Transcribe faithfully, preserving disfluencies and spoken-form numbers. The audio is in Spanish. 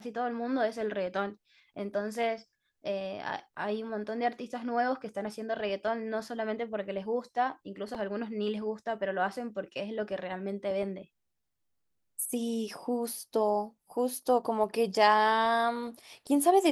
casi todo el mundo es el reggaetón. Entonces, eh, ha- hay un montón de artistas nuevos que están haciendo reggaetón no solamente porque les gusta, incluso a algunos ni les gusta, pero lo hacen porque es lo que realmente vende. Sí, justo, justo, como que ya, mm, quién sabe de